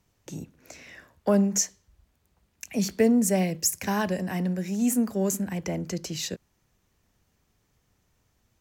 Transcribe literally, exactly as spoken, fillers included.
Und ich bin selbst gerade in einem riesengroßen Identity-Shift.